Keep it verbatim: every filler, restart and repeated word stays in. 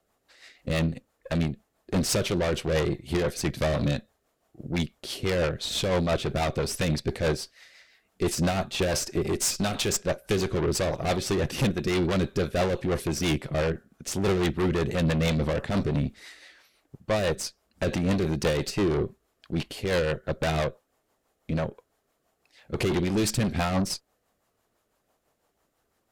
And I mean, in such a large way here at Physique Development, we care so much about those things, because it's not just it's not just that physical result. Obviously, at the end of the day, we want to develop your physique. Our, it's literally rooted in the name of our company. But at the end of the day, too, we care about, you know, okay, did we lose ten pounds?